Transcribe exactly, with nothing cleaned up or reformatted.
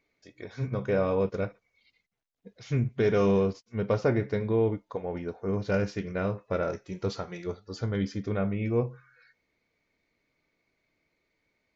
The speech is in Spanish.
así que no quedaba otra. Pero me pasa que tengo como videojuegos ya designados para distintos amigos. Entonces me visita un amigo.